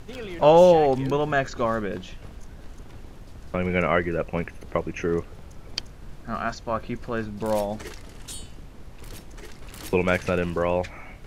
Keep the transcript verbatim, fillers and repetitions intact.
Oh, Middlemax garbage. I'm not even gonna argue that point, 'cause it's probably true. Now, Asbach, he plays Brawl. Middlemax not in Brawl.